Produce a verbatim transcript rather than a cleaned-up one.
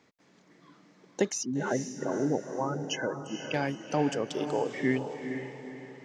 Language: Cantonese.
的士喺九龍灣長業街兜左幾個圈